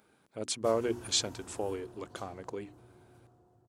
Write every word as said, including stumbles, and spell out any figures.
That's about it, assented Folliot laconically.